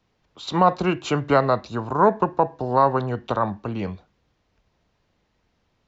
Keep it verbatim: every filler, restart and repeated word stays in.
смотреть чемпионат европы по плаванию трамплин